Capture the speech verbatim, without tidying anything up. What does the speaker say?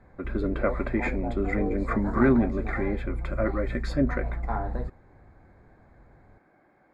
his interpretations as ranging from brilliantly creative to outright eccentric.